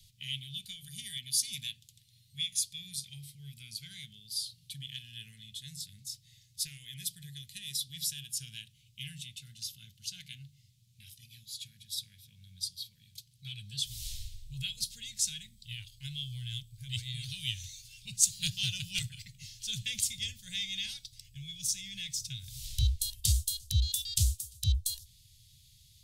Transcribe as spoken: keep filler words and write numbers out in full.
And you'll look over here and you'll see that we exposed all four of those variables to be edited on each instance. So in this particular case, we've set it so that energy charges five per second. Nothing else charges. Sorry, Phil, no missiles for you. Not in this one. Well, that was pretty exciting. Yeah. I'm all worn out. How about you? Oh, yeah. It was a lot of work. So thanks again for hanging out, and we will see you next time.